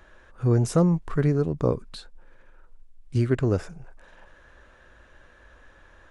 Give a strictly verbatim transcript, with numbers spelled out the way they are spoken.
who in some pretty little boat, eager to listen,